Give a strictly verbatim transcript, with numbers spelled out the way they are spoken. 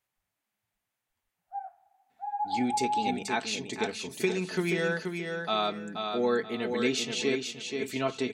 you taking any action to get a fulfilling career, um, or in a relationship, if you're not taking